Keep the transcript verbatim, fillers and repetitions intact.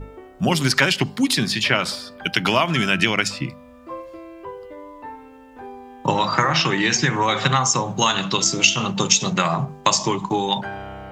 Можно ли сказать, что Путин сейчас — это главный винодел России? Хорошо, если в финансовом плане, то совершенно точно да, поскольку